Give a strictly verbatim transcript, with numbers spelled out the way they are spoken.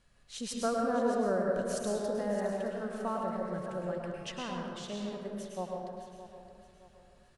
She spoke not a word, but stole to bed after her father had left her like a child ashamed of its fault.